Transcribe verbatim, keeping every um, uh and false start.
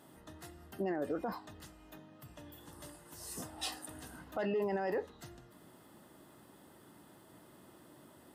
ഇങ്ങനെ വരും കേട്ടോ. പല്ല് ഇങ്ങനെ വരും.